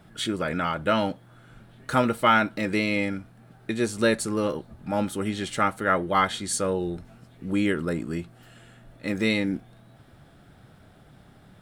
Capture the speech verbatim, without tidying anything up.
She was like, "No, nah, I don't." Come to find, and then it just led to little moments where he's just trying to figure out why she's so weird lately. And then